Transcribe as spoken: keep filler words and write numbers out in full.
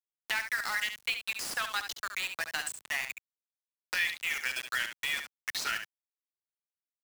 Doctor Arden, thank you so much for being with us today. Thank you, Heather Bradley. I'm excited.